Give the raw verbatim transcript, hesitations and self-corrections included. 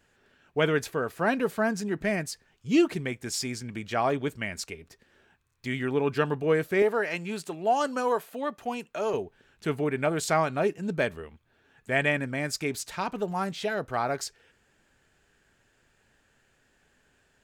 Whether it's for a friend or friends in your pants, you can make this season to be jolly with Manscaped. Do your little drummer boy a favor and use the Lawnmower four point oh to avoid another silent night in the bedroom. That and in Manscaped's top-of-the-line shower products,